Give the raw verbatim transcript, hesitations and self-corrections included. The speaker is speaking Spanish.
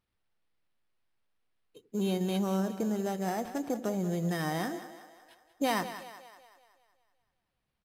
Y es mejor que no lo hagas porque pues no es nada. Ya,